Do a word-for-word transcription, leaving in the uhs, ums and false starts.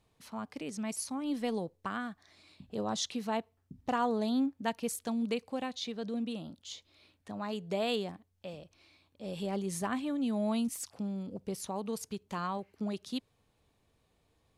falar, Cris, mas só envelopar, eu acho que vai para além da questão decorativa do ambiente. Então, a ideia é, é realizar reuniões com o pessoal do hospital, com equipe